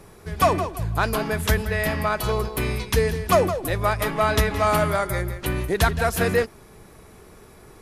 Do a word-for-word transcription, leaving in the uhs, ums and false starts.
I know my friend them a turn eating. Never ever live her again. The doctor said them